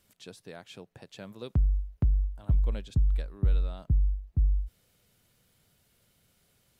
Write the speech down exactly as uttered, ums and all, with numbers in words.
just the actual pitch envelope, and I'm going to just get rid of that.